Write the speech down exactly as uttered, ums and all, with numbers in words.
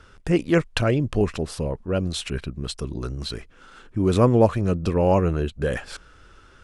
"Take your time, Postlethorpe," remonstrated Mister Lindsay, who was unlocking a drawer in his desk.